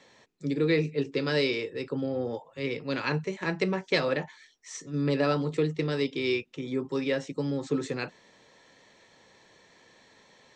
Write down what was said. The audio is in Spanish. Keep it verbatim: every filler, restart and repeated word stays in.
Yo creo que el, el tema de, de cómo, eh, bueno, antes, antes más que ahora, s- me daba mucho el tema de que, que yo podía así como solucionar